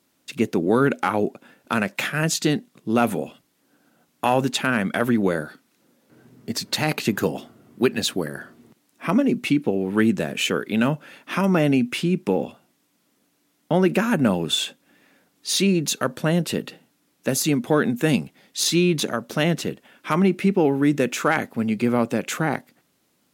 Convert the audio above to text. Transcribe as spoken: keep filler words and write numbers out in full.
to get the word out on a constant level, all the time, everywhere. It's a tactical witness wear. How many people will read that shirt, you know? How many people? Only God knows. Seeds are planted. That's the important thing. Seeds are planted. How many people will read that track when you give out that track?